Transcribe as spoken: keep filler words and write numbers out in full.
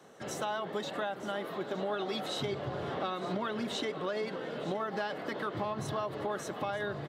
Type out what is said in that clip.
Style bushcraft knife with a more leaf shape, um, more leaf shaped blade, more of that thicker palm swell, of course, the fire.